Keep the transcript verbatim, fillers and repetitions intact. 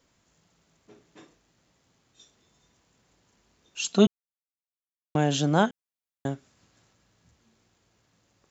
что делает моя жена афина